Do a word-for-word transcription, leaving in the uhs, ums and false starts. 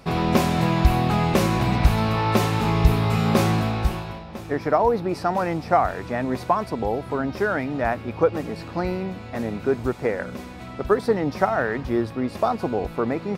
There should always be someone in charge and responsible for ensuring that equipment is clean and in good repair. The person in charge is responsible for making